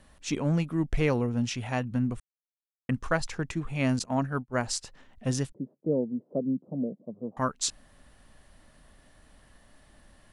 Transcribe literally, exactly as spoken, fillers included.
She only grew paler than she had been before, and pressed her two hands on her breast as if to still the sudden tumult of her heart.